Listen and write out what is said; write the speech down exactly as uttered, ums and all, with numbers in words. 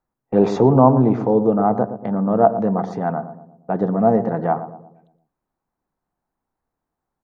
El seu nom li fou donat en honor de Marciana, la germana de Trajà.